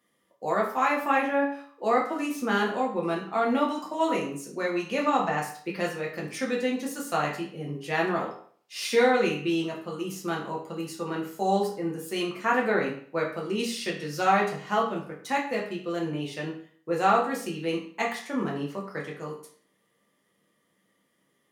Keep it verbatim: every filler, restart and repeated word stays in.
or a firefighter, or a policeman or woman are noble callings where we give our best because we're contributing to society in general. Surely being a policeman or policewoman falls in the same category, where police should desire to help and protect their people and nation without receiving extra money for critical